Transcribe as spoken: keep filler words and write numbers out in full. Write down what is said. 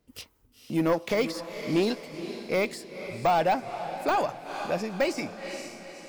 You know, cakes, milk, eggs, butter, flour. That's it, basic.